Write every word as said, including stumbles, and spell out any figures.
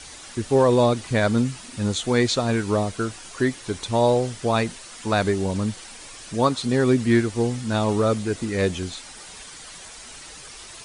Before a log cabin, in a sway-sided rocker, creaked a tall, white, flabby woman, once nearly beautiful, now rubbed at the edges.